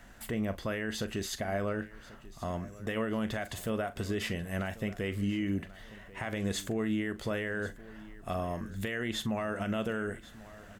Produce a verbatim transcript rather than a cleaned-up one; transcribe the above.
a player such as Skylar, um, they were going to have to fill that position. And I think they viewed having this four-year player, um, very smart, another